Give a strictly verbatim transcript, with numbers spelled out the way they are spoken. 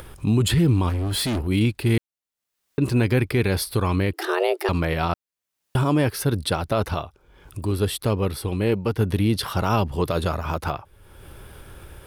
मुझे मायूसी हुई कि नगर के रेस्तरां में खाने का मयार जहाँ मैं अक्सर जाता था गुज़श्ता बरसों में बतदरीज ख़राब होता जा रहा था।